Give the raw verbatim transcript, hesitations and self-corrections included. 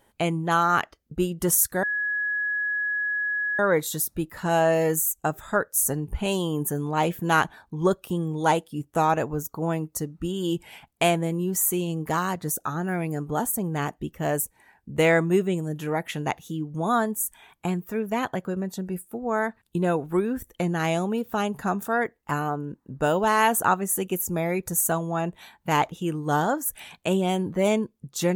and not be discouraged just because of hurts and pains and life not looking like you thought it was going to be. And then you seeing God just honoring and blessing that because they're moving in the direction that he wants. And through that, like we mentioned before, you know, Ruth and Naomi find comfort. Um, Boaz obviously gets married to someone that he loves. And then